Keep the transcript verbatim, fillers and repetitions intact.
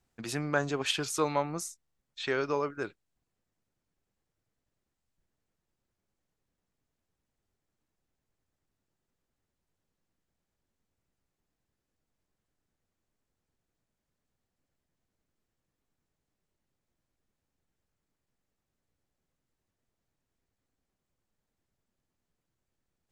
Bizim bence başarısız olmamız şey de olabilir.